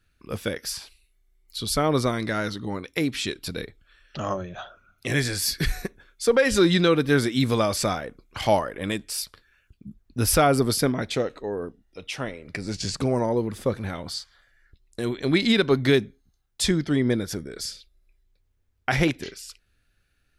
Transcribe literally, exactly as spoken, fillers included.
effects. So sound design guys are going ape shit today. Oh yeah. And it's just so basically you know that there's an evil outside hard, and it's the size of a semi truck or a train because it's just going all over the fucking house. And, and we eat up a good two, three minutes of this. I hate this.